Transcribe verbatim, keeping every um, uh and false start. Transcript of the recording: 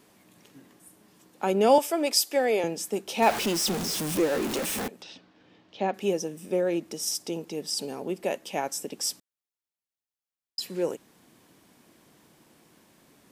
I know from experience that cat pee smells very different. Cat pee has a very distinctive smell. We've got cats that experience really